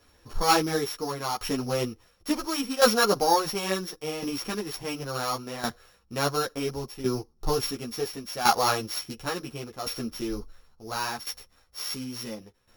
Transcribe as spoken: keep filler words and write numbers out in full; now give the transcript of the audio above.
primary scoring option when typically he doesn't have the ball in his hands and he's kind of just hanging around there, never able to post the consistent stat lines he kind of became accustomed to last season.